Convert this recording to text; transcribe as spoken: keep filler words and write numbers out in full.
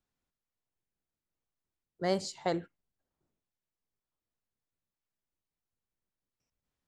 ماشي حلو.